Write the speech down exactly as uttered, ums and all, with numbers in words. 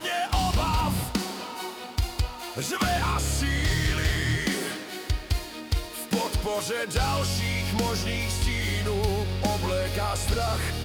Mě obav řve a sílí v podpoře dalších možných stínů obléká strach.